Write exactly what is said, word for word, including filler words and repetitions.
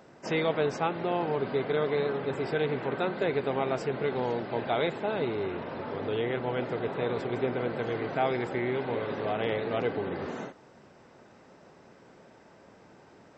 Sigo pensando porque creo que decisiones importantes hay que tomarlas siempre con, con cabeza y cuando llegue el momento que esté lo suficientemente meditado y decidido, pues lo haré, lo haré público.